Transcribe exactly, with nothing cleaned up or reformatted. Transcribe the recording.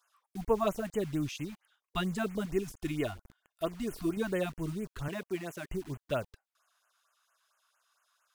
उपवासाच्या दिवशी पंजाबमधील स्त्रिया अगदी सूर्योदयापूर्वी खाण्यापिण्यासाठी उठतात.